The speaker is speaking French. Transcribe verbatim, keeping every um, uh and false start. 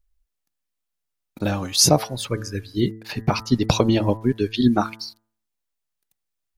La rue Saint-François-Xavier fait partie des premières rues de Ville-Marie.